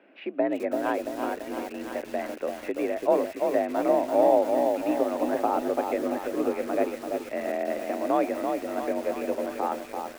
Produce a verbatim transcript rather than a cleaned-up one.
Capisci bene che non hai un margine di intervento, cioè dire o lo sistemano o ti dicono come farlo, perché non è escluso che magari, magari eh, siamo noi che non, non abbiamo capito come farlo.